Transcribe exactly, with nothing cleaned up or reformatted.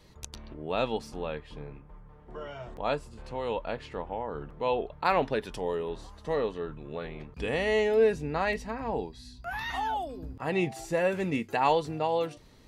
Level selection. Bruh. Why is the tutorial extra hard? Bro, I don't play tutorials. Tutorials are lame. Dang, look at this nice house. Oh! I need seventy thousand dollars.